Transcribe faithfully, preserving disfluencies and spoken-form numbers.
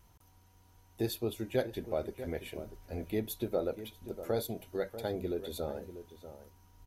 This was rejected by the Commission, and Gibbs developed the present rectangular design.